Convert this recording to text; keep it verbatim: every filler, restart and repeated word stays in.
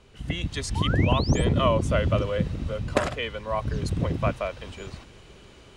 Feet just keep locked in. Oh, sorry, by the way, the concave and rocker is zero point five five inches.